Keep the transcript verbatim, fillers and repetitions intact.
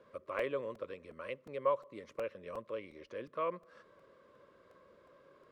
Verteilung unter den Gemeinden gemacht, die entsprechende Anträge gestellt haben.